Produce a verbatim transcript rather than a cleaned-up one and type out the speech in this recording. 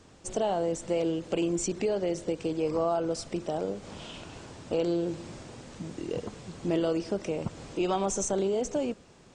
Desde el principio, desde que llegó al hospital, él me lo dijo que íbamos a salir de esto y